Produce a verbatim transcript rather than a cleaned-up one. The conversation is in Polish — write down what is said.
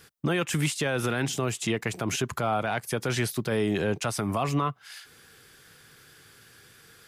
No i oczywiście zręczność i jakaś tam szybka reakcja też jest tutaj czasem ważna.